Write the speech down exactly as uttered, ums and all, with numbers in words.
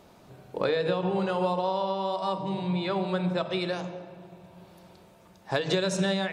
ويذرون وراءهم يوما ثقيلا. هل جلسنا يا